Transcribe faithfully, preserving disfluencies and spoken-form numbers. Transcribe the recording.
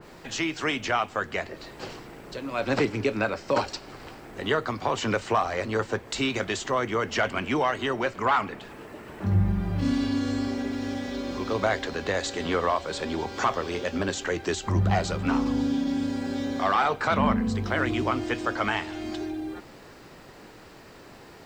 G three job, forget it. General, I've never even given that a thought. Then your compulsion to fly and your fatigue have destroyed your judgment. You are herewith grounded. You will go back to the desk in your office and you will properly administrate this group as of now. Or I'll cut orders declaring you unfit for command.